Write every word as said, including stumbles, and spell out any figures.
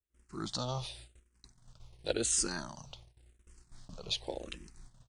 First off, that is sound. That is quality.